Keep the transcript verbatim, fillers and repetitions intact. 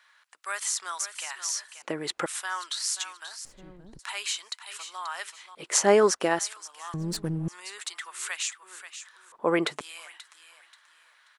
The breath smells of gas. There is profound stupor. The patient, if alive, exhales gas from the lungs when moved into a fresh room or into the air.